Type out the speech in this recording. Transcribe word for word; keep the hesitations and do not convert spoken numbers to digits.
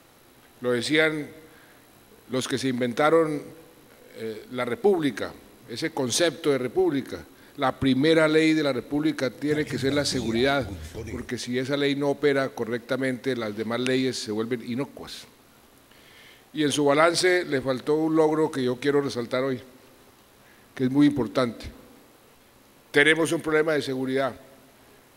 Lo decían los que se inventaron eh, la República, ese concepto de República. La primera ley de la República tiene que ser la seguridad, porque si esa ley no opera correctamente, las demás leyes se vuelven inocuas. Y en su balance le faltó un logro que yo quiero resaltar hoy, que es muy importante. Tenemos un problema de seguridad.